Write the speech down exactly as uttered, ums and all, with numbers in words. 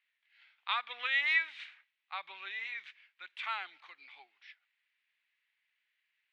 I believe, I believe the time couldn't hold you.